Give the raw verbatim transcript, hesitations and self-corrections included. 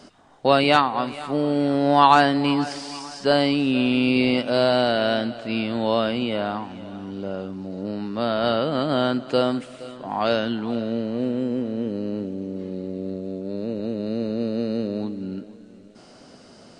ويعفو عن السيئات ويعلم ما تفعلون